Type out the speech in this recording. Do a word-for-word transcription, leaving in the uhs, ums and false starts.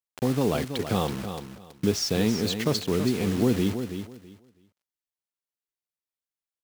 for the life to come. This saying is trustworthy and worthy